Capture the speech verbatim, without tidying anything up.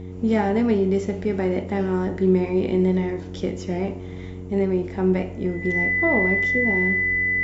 Yeah, then when you disappear, by that time I'll be married and then I have kids, right? And then when you come back, you'll be like, oh, Aqilah.